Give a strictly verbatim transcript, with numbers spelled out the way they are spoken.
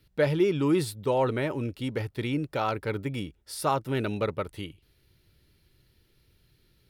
پہلی لوؤز دوڑ میں ان کی بہترین کارکردگی ساتویں نمبر پر تھی۔